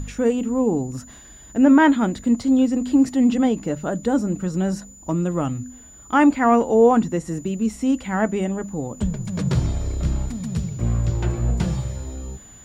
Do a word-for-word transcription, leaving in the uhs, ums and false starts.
trade rules. And the manhunt continues in Kingston, Jamaica for a dozen prisoners on the run. I'm Carol Orr and this is B B C Caribbean Report.